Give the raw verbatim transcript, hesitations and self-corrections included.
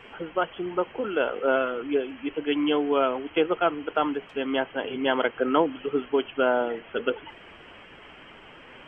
ህዝባችን በኩል የተገኘው ውጤት በጣም በጣም ደስ የሚያመረክን ነው። ብዙ ህዝቦች በ